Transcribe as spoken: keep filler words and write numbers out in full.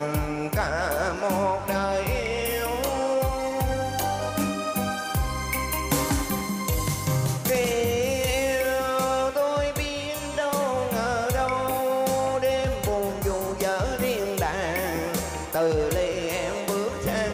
cả một đời yêu. Khi yêu tôi biết đâu ngờ đâu, đêm buồn dù dở riêng đàn từ ly em bước sang